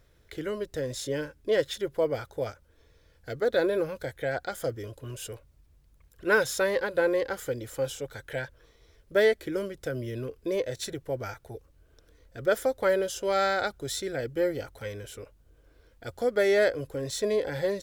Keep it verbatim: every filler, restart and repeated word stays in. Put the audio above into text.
kilomita nsia ne akyiripɔ baako a ɛbɛdane ne ho kakra afa benkum so na asan adane afa nifa so kakra bɛyɛ kilomita mmienu ne akyiripɔ baako. Ɛbɛfa kwan no so a akɔsi Liberia kwan no so. Ɛkɔ bɛyɛ nkwansini ahansia